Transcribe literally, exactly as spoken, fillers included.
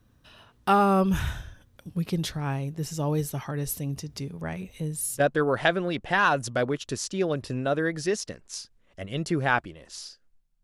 Um, we can try. This is always the hardest thing to do, right? Is that there were heavenly paths by which to steal into another existence and into happiness.